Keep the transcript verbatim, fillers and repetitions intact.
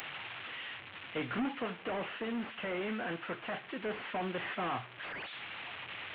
A group of dolphins came and protected us from the sharks.